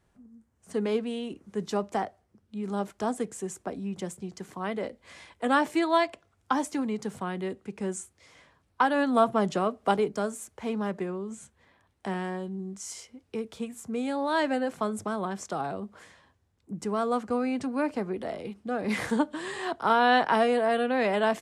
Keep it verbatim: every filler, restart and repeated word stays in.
So maybe the job that you love does exist, but you just need to find it. And I feel like I still need to find it because I don't love my job, but it does pay my bills and it keeps me alive and it funds my lifestyle. Do I love going into work every day? No. I, I I don't know. And I